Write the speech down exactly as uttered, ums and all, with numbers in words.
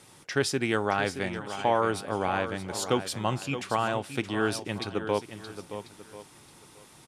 Tricity arriving, cars arriving, the Scopes monkey trial figures into the book.